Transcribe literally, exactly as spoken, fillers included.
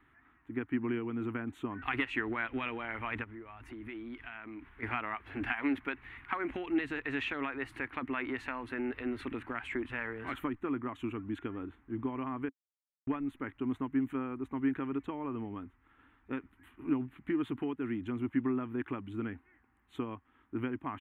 to get people here when there's events on. I guess you're well, well aware of I W R T V. Um, we've had our ups and downs, but how important is a, is a show like this to a club like yourselves in, in the sort of grassroots areas? It's vital that grassroots rugby's covered. You've got to have it. One spectrum that's not being, for, that's not being covered at all at the moment. Uh, you know, people support their regions, but people love their clubs, don't they? So they're very passionate.